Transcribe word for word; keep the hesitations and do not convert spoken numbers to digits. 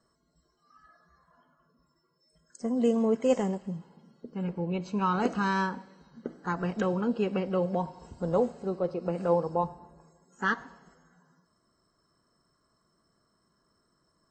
Chẳng liên mùi tiết à nè. Cái này cũng miền ngon lấy tha cả bẻ đầu nó kia bẻ đầu bò mình đúng rồi có chịu bẻ đầu nó bò sát